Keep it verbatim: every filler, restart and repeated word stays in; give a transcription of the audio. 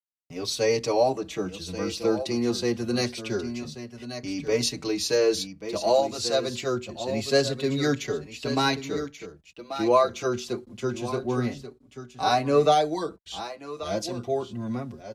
He'll say it to all the churches. In verse thirteen, he'll say it to the next church. He basically says to all the seven churches, and he says it to your church, to my church, to our church, that churches that we're in. I know thy works. That's important to remember.